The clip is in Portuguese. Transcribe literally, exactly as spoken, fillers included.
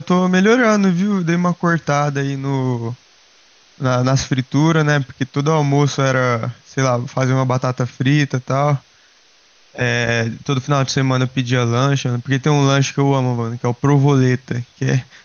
tô melhorando, viu? Dei uma cortada aí no, na- nas frituras, né? Porque todo almoço era, sei lá, fazer uma batata frita e tal. É, todo final de semana eu pedia lanche, mano, porque tem um lanche que eu amo, mano, que é o provoleta, que é